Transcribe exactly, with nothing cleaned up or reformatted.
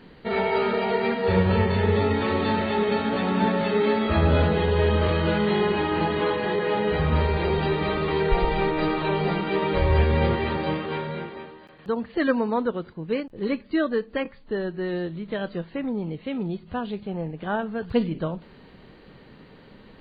Donc c'est le moment de retrouver lecture de textes de littérature féminine et féministe par Jacqueline Elgrave, présidente.